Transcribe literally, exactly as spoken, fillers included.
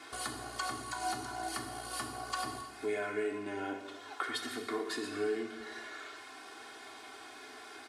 We are in uh, Christopher Brooks's room.